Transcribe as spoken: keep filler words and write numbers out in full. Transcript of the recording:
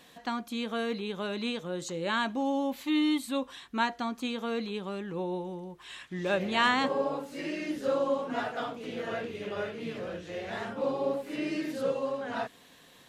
Ma tante ire, lire, lire, j'ai un beau fuseau. Ma tante ire, lire, l'eau. Le j'ai mien. Un beau fuseau. Ma tante ire, lire, lire, j'ai un beau fuseau.